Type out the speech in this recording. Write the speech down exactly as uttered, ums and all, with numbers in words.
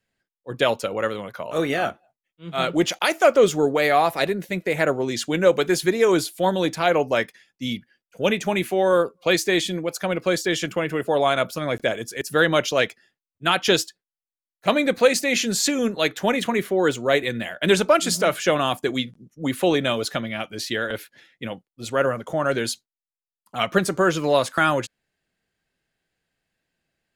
or Delta, whatever they want to call it. Oh, yeah. Mm-hmm. Uh, which I thought those were way off. I didn't think they had a release window, but this video is formally titled like the twenty twenty-four PlayStation, what's coming to PlayStation twenty twenty-four lineup, something like that. It's it's very much like not just coming to PlayStation soon, like twenty twenty-four is right in there. And there's a bunch mm-hmm. of stuff shown off that we we fully know is coming out this year. If, you know, is right around the corner. There's uh, Prince of Persia: The Lost Crown, which